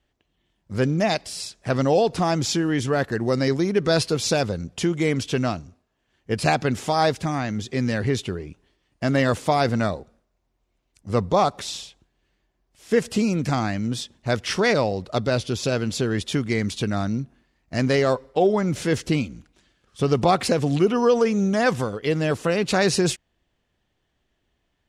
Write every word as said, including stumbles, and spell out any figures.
The Nets have an all-time series record when they lead a best of seven, two games to none. It's happened five times in their history, and they are five and oh. The Bucks, fifteen times, have trailed a best of seven series, two games to none, and they are oh and fifteen. So the Bucks have literally never in their franchise history